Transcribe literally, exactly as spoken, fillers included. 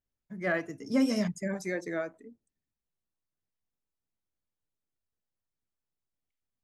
かけられてて、いやいやいや、違う違う違うって。